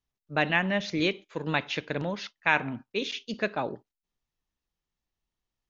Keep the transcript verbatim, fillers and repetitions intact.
Bananes, llet, formatge cremós, carn, peix i cacau.